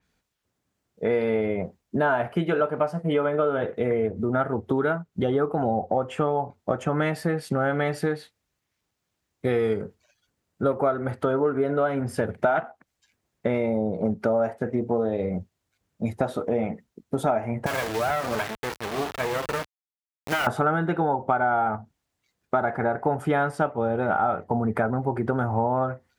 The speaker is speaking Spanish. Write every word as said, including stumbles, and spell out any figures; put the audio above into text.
Eh, nada, es que yo lo que pasa es que yo vengo de, eh, de una ruptura, ya llevo como ocho, ocho meses, nueve meses, eh, lo cual me estoy volviendo a insertar eh, en todo este tipo de, en esta, so- eh, tú sabes, en esta realidad donde la gente se busca y otro. Nada, solamente como para, para crear confianza, poder ah, comunicarme un poquito mejor